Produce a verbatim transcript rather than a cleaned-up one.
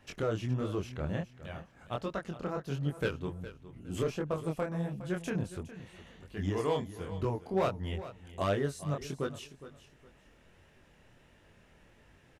Szkoła zimno Zośka, nie? A to takie trochę też nie fair. Zosie bardzo fajne dziewczyny są. Takie gorące. Dokładnie. A jest na przykład